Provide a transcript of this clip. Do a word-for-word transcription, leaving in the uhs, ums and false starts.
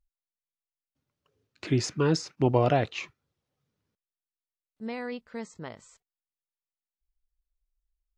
کریسمس مبارک. Merry Christmas.